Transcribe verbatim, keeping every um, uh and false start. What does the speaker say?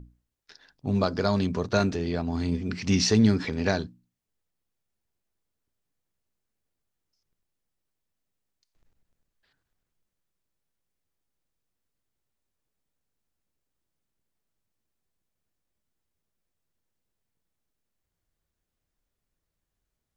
un background importante, digamos, en diseño en general.